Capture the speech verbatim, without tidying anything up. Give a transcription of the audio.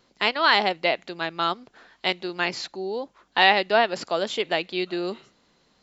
I know I have debt to my mum and to my school. I don't have a scholarship like you do.